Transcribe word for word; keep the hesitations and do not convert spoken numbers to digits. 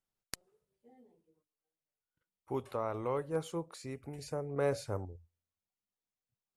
που τα λόγια σου ξύπνησαν μέσα μου